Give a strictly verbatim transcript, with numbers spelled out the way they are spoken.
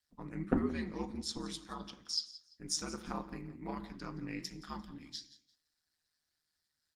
on improving open source projects instead of helping market-dominating companies.